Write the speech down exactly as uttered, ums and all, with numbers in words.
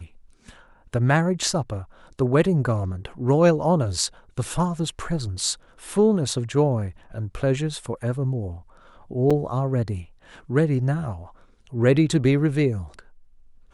The marriage supper, the wedding garment, royal honours, the Father's presence, fullness of joy, and pleasures for evermore, all are ready, ready now, ready to be revealed.